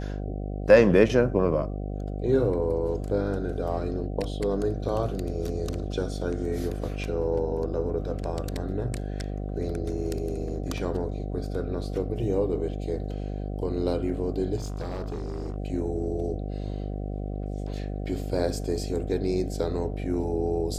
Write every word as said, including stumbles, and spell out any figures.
Te invece come va? Io bene, dai, non posso lamentarmi, già sai che io faccio il lavoro da barman, quindi diciamo che questo è il nostro periodo perché con l'arrivo dell'estate più, più feste si organizzano, più